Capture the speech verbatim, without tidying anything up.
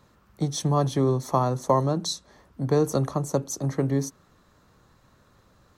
Each module file format builds on concepts introduced